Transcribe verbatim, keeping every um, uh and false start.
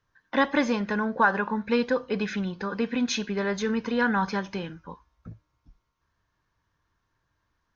Rappresentano un quadro completo e definito dei principi della geometria noti al tempo.